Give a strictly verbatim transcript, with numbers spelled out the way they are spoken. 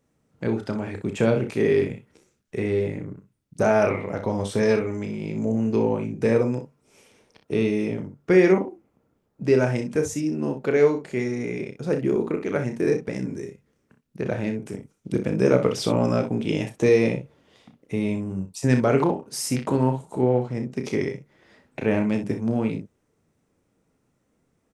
Me gusta más escuchar que eh, dar a conocer mi mundo interno. Eh, pero de la gente así no creo que, o sea, yo creo que la gente depende de la gente, depende de la persona con quien esté. Em, sin embargo, sí conozco gente que realmente es muy